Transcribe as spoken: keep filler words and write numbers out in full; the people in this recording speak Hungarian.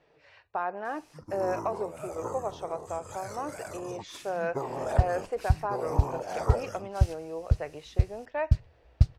Párnát, azon kívül kovassavat tartalmaz, és szépen fájdalomztatja ki, ami nagyon jó az egészségünkre.